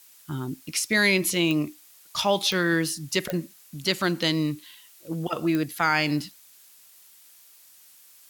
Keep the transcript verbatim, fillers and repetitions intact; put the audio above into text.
um, experiencing cultures different different than what we would find